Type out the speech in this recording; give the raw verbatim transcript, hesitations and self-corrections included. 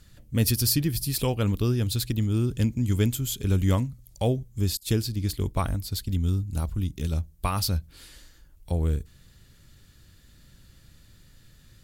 Manchester City, hvis de slår Real Madrid, jamen, så skal de møde enten Juventus eller Lyon, og hvis Chelsea de kan slå Bayern, så skal de møde Napoli eller Barca. Og øh,